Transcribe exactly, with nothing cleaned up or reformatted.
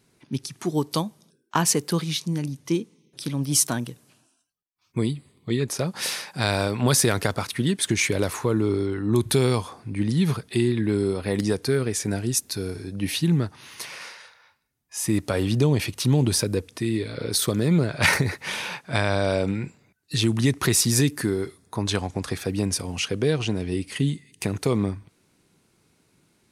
mais qui pour autant a cette originalité qui l'en distingue. Oui, oui, il y a de ça. Euh, moi, c'est un cas particulier puisque je suis à la fois le, l'auteur du livre et le réalisateur et scénariste euh, du film. C'est pas évident, effectivement, de s'adapter euh, soi-même. euh, j'ai oublié de préciser que quand j'ai rencontré Fabienne Servan-Schreiber, je n'avais écrit qu'un tome.